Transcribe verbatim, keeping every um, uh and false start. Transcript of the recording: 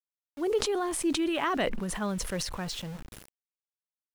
When did you last see Judy Abbott? Was Helen's first question.